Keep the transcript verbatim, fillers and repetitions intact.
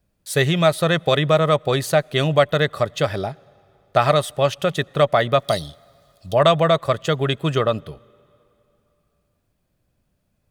ସେହି ମାସରେ ପରିବାରର ପଇସା କେଉଁ ବାଟରେ ଖର୍ଚ୍ଚ ହେଲା, ତାହାର ସ୍ପଷ୍ଟ ଚିତ୍ର ପାଇବା ପାଇଁ ବଡ଼ ବଡ଼ ଖର୍ଚ୍ଚଗୁଡ଼ିକୁ ଯୋଡ଼ନ୍ତୁ ।